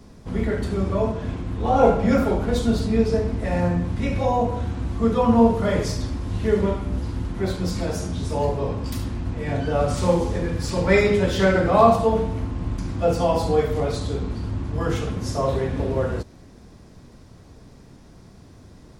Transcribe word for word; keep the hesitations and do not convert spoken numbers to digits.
A week or two ago, a lot of beautiful Christmas music, and people who don't know Christ hear what Christmas message is all about. And uh, so it's a way to share the gospel, but it's also a way for us to worship and celebrate the Lord.